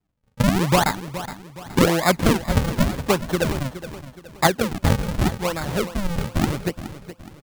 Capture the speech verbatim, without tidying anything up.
So I think, I think, I think, when I hope